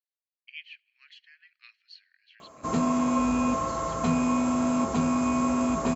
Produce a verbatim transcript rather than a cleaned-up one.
Each watchstanding officer is responsible.